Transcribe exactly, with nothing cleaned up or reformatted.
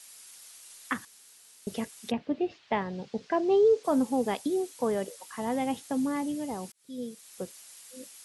あ、逆、逆でした。あの、オカメインコの方がインコよりも体が一回りぐらい大きくって、